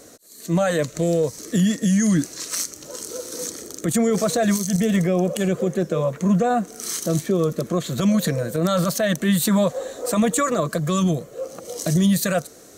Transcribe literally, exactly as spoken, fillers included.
мая по июль. Почему его поставили возле берега, во-первых, вот этого пруда, там все это просто замучено. Это надо заставить прежде всего самого черного, как главу, администрацию,